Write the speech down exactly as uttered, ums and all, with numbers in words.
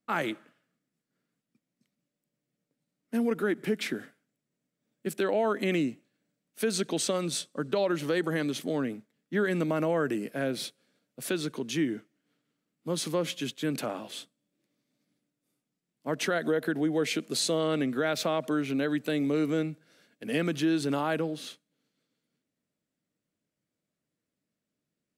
light. Man, what a great picture. If there are any physical sons or daughters of Abraham this morning, you're in the minority as a physical Jew. Most of us just Gentiles. Our track record, we worship the sun and grasshoppers and everything moving and images and idols.